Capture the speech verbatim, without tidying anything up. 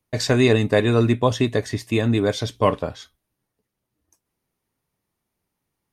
Per accedir a l'interior del dipòsit existien diverses portes.